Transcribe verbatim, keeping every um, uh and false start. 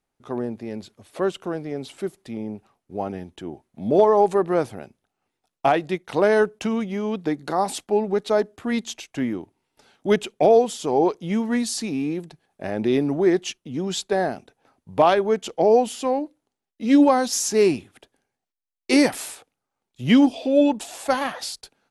Corinthians, First Corinthians fifteen, one and two. Moreover, brethren, I declare to you the gospel which I preached to you, which also you received, and in which you stand, by which also you are saved, if you hold fast